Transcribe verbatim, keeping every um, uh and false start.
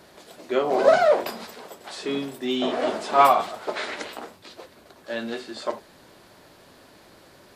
go on to the guitar, and this is something